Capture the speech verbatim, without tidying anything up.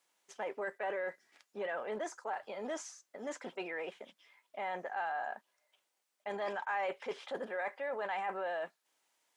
might work better, you know, in this class, in this in this configuration, and uh, and then I pitch to the director when I have a